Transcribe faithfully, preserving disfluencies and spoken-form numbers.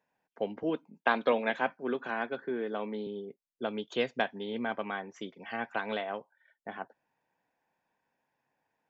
ผมพูดตามตรงนะครับคุณลูกค้าก็คือเรามีเรามีเคสแบบนี้มาประมาณสี่ถึงห้าครั้งแล้วนะครับ